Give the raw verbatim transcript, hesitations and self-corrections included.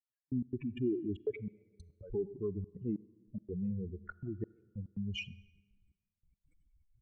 fifty-two, it was recognized by Pope Urban the eighth under the name of the Congregation of the Mission.